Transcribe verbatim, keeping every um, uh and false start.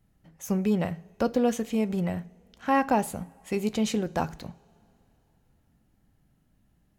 Sunt bine, totul o să fie bine. Hai acasă, să-i zicem și lui tactu.